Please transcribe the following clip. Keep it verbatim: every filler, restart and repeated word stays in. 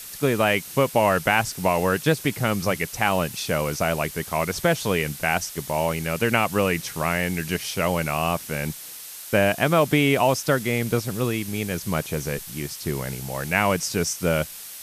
basically like football or basketball, where it just becomes like a talent show, as I like to call it, especially in basketball. You know, they're not really trying, they're just showing off. And the M L B All-Star Game doesn't really mean as much as it used to anymore. Now it's just the